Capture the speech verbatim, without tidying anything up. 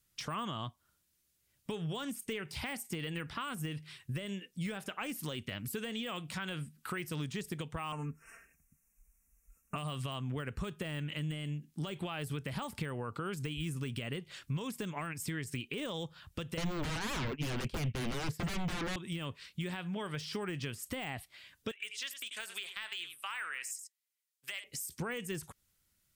trauma. But once they're tested and they're positive, then you have to isolate them. So then, you know, it kind of creates a logistical problem of um, where to put them. And then likewise with the healthcare workers, they easily get it. Most of them aren't seriously ill, but then out, you know, they can't be there. So then, you know, you have more of a shortage of staff. But it's just because we have a virus that spreads as